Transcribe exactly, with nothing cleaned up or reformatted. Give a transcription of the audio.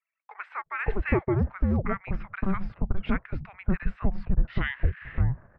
começar a aparecer algumas coisas pra mim sobre esse assunto, já que eu estou me interessando sobre isso. Sim, sim.